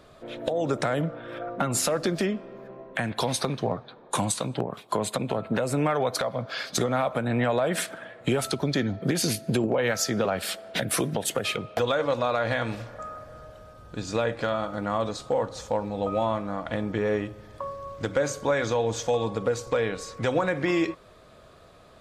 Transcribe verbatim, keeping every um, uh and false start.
All the time, uncertainty and constant work, constant work, constant work. Doesn't matter what's happening. It's going to happen in your life. You have to continue. This is the way I see the life, and football special. The level that I am is like uh, in other sports, Formula One, uh, N B A. The best players always follow the best players. They want to be